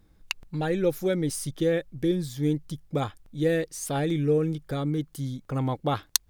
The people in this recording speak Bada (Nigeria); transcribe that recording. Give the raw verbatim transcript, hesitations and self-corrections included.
Mali lɔfuɛ mɛ sikɛ be nzuen tikpa yɛ sahɛli lɔ nika meti klamakpa.